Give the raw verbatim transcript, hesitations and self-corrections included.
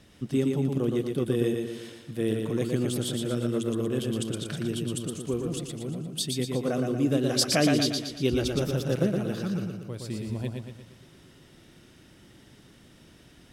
Un tiempo, un proyecto de, del Colegio Nuestra Señora de los Dolores en nuestras calles, en nuestros pueblos, y que bueno, sigue cobrando vida en las calles y en las plazas de Herrera, Alejandro. Pues sí,